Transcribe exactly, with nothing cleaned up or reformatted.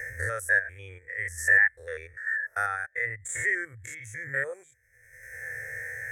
does that mean exactly? Uh, and two, did you know